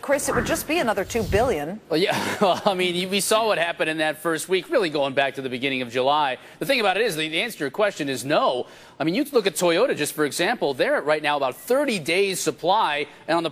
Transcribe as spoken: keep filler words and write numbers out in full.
Chris, it would just be another two billion dollars. Well, yeah. Well, I mean, we saw what happened in that first week, really going back to the beginning of July. The thing about it is, the answer to your question is no. I mean, you look at Toyota, just for example, they're at right now about thirty days supply, and on the